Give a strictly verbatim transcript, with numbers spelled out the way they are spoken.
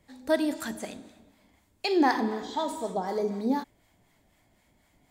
طريقتين: إما أن نحافظ على المياه